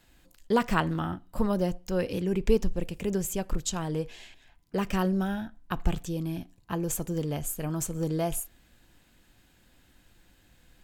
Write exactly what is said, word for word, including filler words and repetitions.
La calma, come ho detto e lo ripeto perché credo sia cruciale, la calma appartiene allo stato dell'essere, a uno stato dell'essere